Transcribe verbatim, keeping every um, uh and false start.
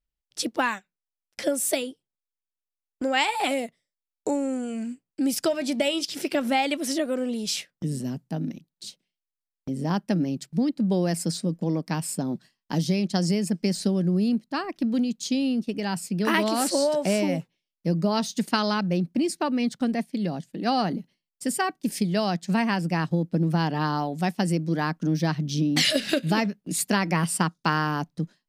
Tipo, ah, cansei. Não é um, uma escova de dente que fica velha e você joga no lixo. Exatamente. Exatamente. Muito boa essa sua colocação. A gente, às vezes, a pessoa no ímpeto, ah, que bonitinho, que gracinha. Eu ah, gosto, que fofo. É, eu gosto de falar bem, principalmente quando é filhote. Falei, olha, você sabe que filhote vai rasgar a roupa no varal, vai fazer buraco no jardim, vai estragar sapato,